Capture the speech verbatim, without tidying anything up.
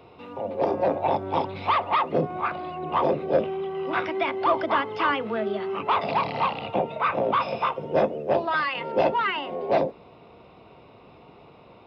Look at that polka dot tie, will ya? Goliath, quiet!